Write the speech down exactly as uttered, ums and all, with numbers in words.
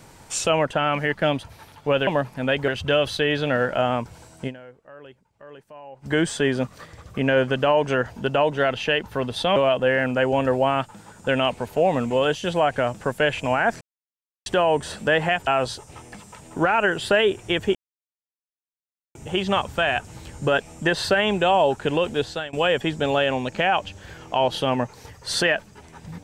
Summertime, here comes weather, and they go to dove season or um, you know, early early fall goose season. You know, the dogs are the dogs are out of shape for the summer out there, and they wonder why they're not performing. Well, it's just like a professional athlete. These dogs, they have to, as riders say, if he he's not fat, but this same dog could look this same way if he's been laying on the couch all summer, set